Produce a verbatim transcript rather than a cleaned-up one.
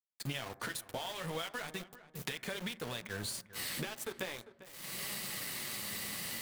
you know, Chris Paul or whoever, I think they could have beat the Lakers. That's the thing.